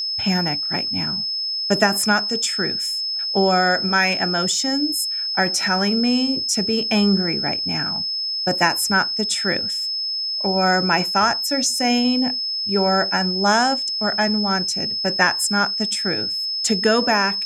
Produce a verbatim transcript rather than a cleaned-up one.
panic right now, but that's not the truth. Or my emotions are telling me to be angry right now, but that's not the truth. Or my thoughts are saying you're unloved or unwanted, but that's not the truth. To go back